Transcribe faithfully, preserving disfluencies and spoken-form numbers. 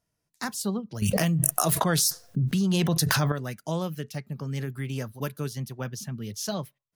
Absolutely. And of course, being able to cover like all of the technical nitty gritty of what goes into WebAssembly itself